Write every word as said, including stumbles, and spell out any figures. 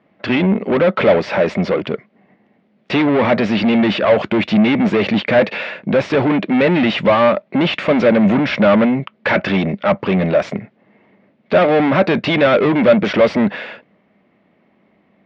Katrin oder Klaus heißen sollte. Theo hatte sich nämlich auch durch die Nebensächlichkeit, dass der Hund männlich war, nicht von seinem Wunschnamen Katrin abbringen lassen. Darum hatte Tina irgendwann beschlossen,